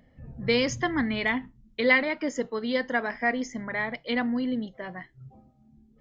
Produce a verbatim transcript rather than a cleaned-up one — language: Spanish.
De esta manera, el área que se podía trabajar y sembrar era muy limitada.